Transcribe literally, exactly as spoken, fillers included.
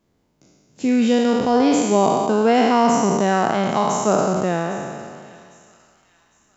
Fusionopolis Walk The Warehouse Hotel and Oxford Hotel